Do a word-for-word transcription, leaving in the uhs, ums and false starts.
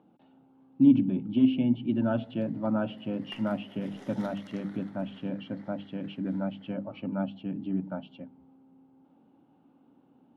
Liczby dziesięć, jedenaście, dwanaście, trzynaście, czternaście, piętnaście, szesnaście, siedemnaście, osiemnaście, dziewiętnaście.